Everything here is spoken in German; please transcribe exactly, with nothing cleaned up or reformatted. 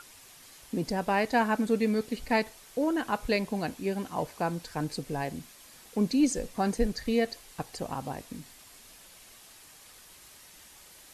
Mitarbeiter haben so die Möglichkeit, ohne Ablenkung an ihren Aufgaben dran zu bleiben und diese konzentriert abzuarbeiten.